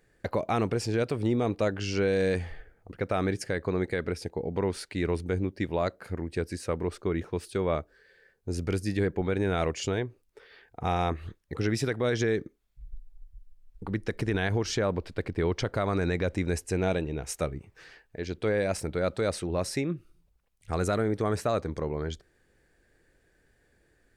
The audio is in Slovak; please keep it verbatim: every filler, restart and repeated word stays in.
Ako, áno, presne, že ja to vnímam tak, že napríklad tá americká ekonomika je presne ako obrovský rozbehnutý vlak, rútiaci sa obrovskou rýchlosťou a zbrzdiť ho je pomerne náročné. A akože vy si tak povedali, že akoby také tie najhoršie alebo tie, také tie očakávané negatívne scenáre nenastali. Je, že to je jasné, to ja, to ja súhlasím, ale zároveň my tu máme stále ten problém, že